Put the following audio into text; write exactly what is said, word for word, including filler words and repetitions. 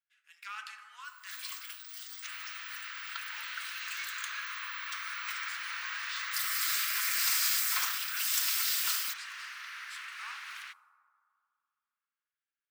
And God didn't want that for us.